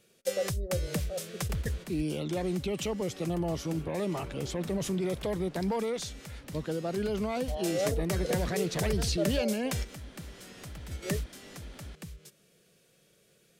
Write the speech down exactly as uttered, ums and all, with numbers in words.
Y el día veintiocho pues tenemos un problema, que solo tenemos un director de tambores, porque de barriles no hay, y se tendrá que trabajar el chaval. Y si viene...